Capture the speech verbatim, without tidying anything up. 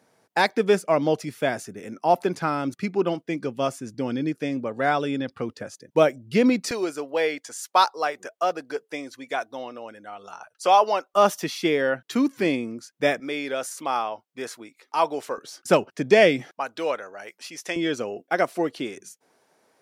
Activists are multifaceted, and oftentimes people don't think of us as doing anything but rallying and protesting. But Gimme Two is a way to spotlight the other good things we got going on in our lives. So I want us to share two things that made us smile this week. I'll go first. So today, my daughter, right? She's ten years old. I got four kids.